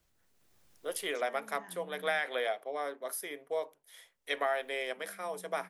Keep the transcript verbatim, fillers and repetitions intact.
แล้วฉีดอะไรบ้างครับช่วงแรกๆเลยอ่ะเพราะว่าวัคซีนพวก เอ็ม อาร์ เอ็น เอ ยังไม่เข้าใช่ป่ะ